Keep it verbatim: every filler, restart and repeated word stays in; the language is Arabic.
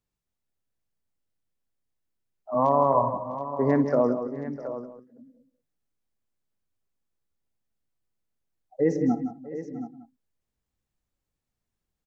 اه فهمت قصدك. اسمع،